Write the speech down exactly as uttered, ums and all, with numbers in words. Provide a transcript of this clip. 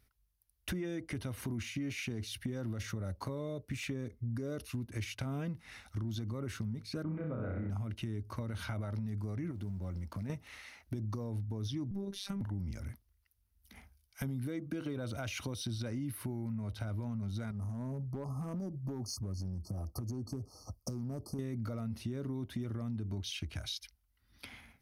توی کتاب فروشی شکسپیر و شرکا پیش گرترود اشتاین روزگارشو میگذرونه و در این حال که کار خبرنگاری رو دنبال میکنه به گاوبازی و بوکس هم رو میاره. همینگوی به غیر از اشخاص ضعیف و ناتوان و زنها با همه بوکس بازی میکرد تا جایی که عینک گالانتیر رو توی راند بوکس شکست.